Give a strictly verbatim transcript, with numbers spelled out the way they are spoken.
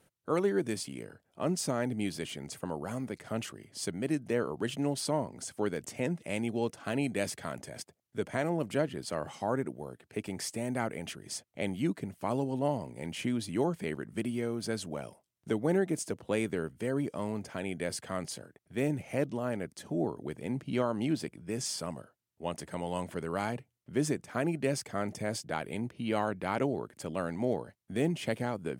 Earlier this year, unsigned musicians from around the country submitted their original songs for the tenth annual Tiny Desk Contest. The panel of judges are hard at work picking standout entries, and you can follow along and choose your favorite videos as well. The winner gets to play their very own Tiny Desk concert, then headline a tour with N P R Music this summer. Want to come along for the ride? Visit tiny desk contest dot n p r dot org to learn more, then check out the